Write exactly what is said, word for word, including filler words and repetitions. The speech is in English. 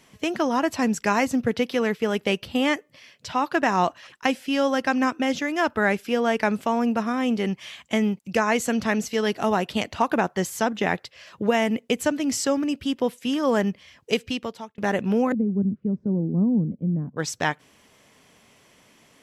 I think a lot of times guys in particular feel like they can't talk about, I feel like I'm not measuring up, or I feel like I'm falling behind. And, and guys sometimes feel like, oh, I can't talk about this subject, when it's something so many people feel. And if people talked about it more, they wouldn't feel so alone in that respect.